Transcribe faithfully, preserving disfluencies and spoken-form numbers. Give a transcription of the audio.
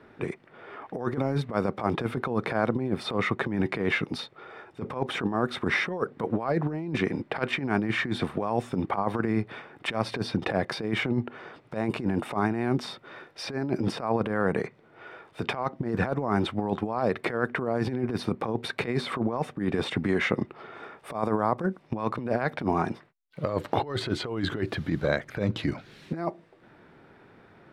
organized by the Pontifical Academy of Social Communications. The Pope's remarks were short but wide-ranging, touching on issues of wealth and poverty, justice and taxation, banking and finance, sin and solidarity. The talk made headlines worldwide, characterizing it as the Pope's case for wealth redistribution. Father Robert, welcome to Acton Line. Of course, it's always great to be back. Thank you. Now,